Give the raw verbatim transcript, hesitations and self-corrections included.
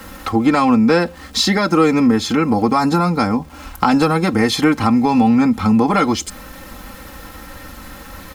독이 나오는데 씨가 들어있는 매실을 먹어도 안전한가요? 안전하게 매실을 담궈 먹는 방법을 알고 싶습니다.